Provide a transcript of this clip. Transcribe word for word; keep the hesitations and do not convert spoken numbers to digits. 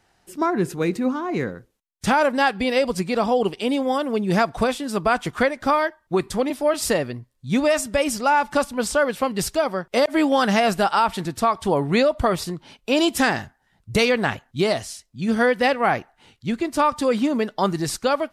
Smartest way to hire. Tired of not being able to get a hold of anyone when you have questions about your credit card? With twenty-four seven U S-based live customer service from Discover, everyone has the option to talk to a real person anytime, day or night. Yes, you heard that right. You can talk to a human on the Discover